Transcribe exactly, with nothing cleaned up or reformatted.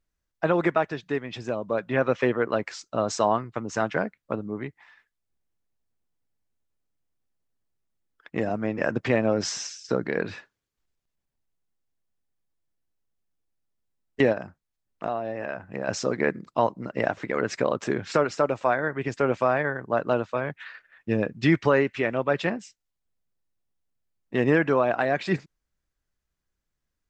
I know we'll get back to Damien Chazelle, but do you have a favorite like uh, song from the soundtrack or the movie? Yeah, I mean, yeah, the piano is so good. Yeah. Oh yeah, yeah, yeah, so good. All, yeah, I forget what it's called too. Start start a fire. We can start a fire. Light light a fire. Yeah. Do you play piano by chance? Yeah, neither do I. I actually